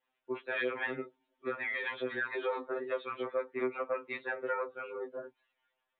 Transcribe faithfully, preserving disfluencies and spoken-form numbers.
Posteriorment, la divisió s'havia dissolt en llaços efectius a partir d'entre altres unitats.